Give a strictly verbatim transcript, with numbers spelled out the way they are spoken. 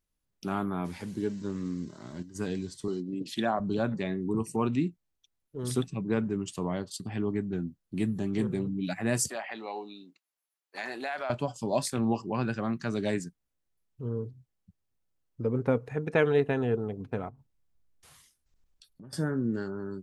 لا انا بحب جدا اجزاء الستوري دي في لعب بجد، يعني جول اوف وار دي مم. قصتها بجد مش طبيعيه، قصتها حلوه جدا جدا جدا، مم. والاحداث فيها حلوه وال... يعني اللعبه تحفه اصلا، واخ- واخده كمان كذا جايزه. مم. طب انت بتحب تعمل ايه تاني غير انك بتلعب؟ مثلا